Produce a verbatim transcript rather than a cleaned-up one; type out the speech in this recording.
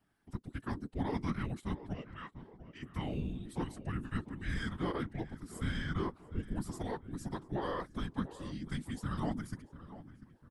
Até porque aquela temporada é uma história própria. Então, sabe, você pode viver a primeira, aí pula pra terceira, ou começa, sei lá, começa da quarta, ir pra quinta, enfim, você vai dar uma terceira.